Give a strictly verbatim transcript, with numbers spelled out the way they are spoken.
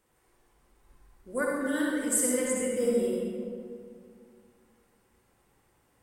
Workman et se laisse détailler.